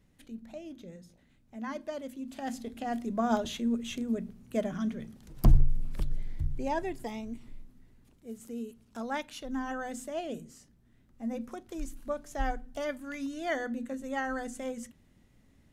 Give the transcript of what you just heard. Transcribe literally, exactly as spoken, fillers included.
fifty pages, and I bet if you tested Kathy Ball, she, w she would get one hundred. The other thing is the election R S As. And they put these books out every year because the R S As